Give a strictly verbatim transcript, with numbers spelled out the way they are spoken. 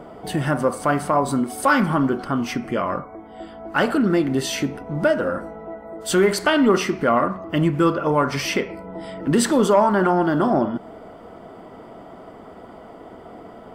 to have a five thousand five hundred ton shipyard, I could make this ship better. So you expand your shipyard and you build a larger ship. And this goes on and on and on.